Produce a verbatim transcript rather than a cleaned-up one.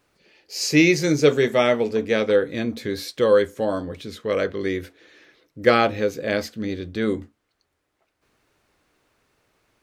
seasons of revival together into story form, which is what I believe God has asked me to do.